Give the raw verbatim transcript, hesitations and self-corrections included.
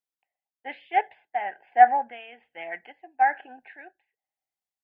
The ship spent several days there disembarking troops